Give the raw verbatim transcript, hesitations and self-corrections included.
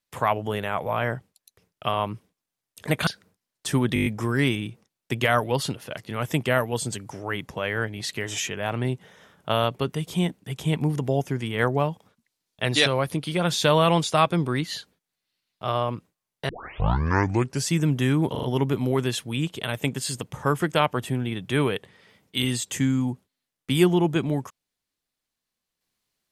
probably an outlier. Um, and it kind of, to a degree, the Garrett Wilson effect. You know, I think Garrett Wilson's a great player and he scares the shit out of me. Uh, but they can't they can't move the ball through the air well. And yeah. so I think you got to sell out on stopping Breece. Um, and I'd look to see them do a little bit more this week. And I think this is the perfect opportunity to do it, is to be a little bit more